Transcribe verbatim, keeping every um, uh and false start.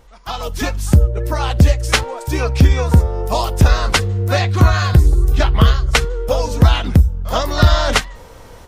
Hollow tips, the projects, still kills, hard times, bad crimes, got mines, hoes riding, I'm lying.